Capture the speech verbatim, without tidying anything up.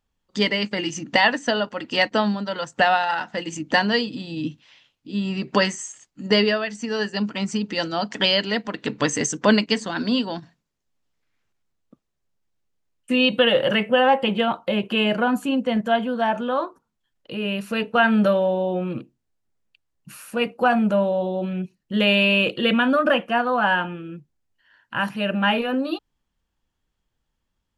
quiere felicitar solo porque ya todo el mundo lo estaba felicitando y, y, y pues debió haber sido desde un principio, ¿no? Creerle porque pues se supone que es su amigo. Sí, pero recuerda que yo, eh, que Ron sí intentó ayudarlo, eh, fue cuando, fue cuando mm, le, le mandó un recado a, mm, a Hermione